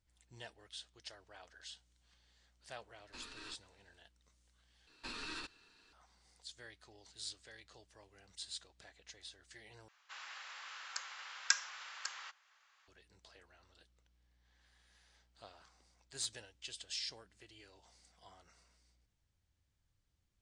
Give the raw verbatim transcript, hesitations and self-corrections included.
networks, which are routers. Without routers, there is no internet. It's very cool. This is a very cool program, Cisco Packet Tracer. If you're in a it and play around with it. Uh, this has been a, just a short video on